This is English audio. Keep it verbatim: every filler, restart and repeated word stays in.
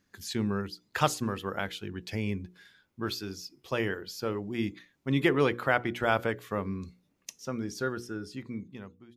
consumers, customers were actually retained versus players. So we, when you get really crappy traffic from some of these services, you can, you know, boost.